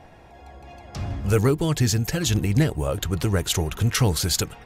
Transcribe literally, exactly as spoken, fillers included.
The robot is intelligently networked with the Rexroth control system,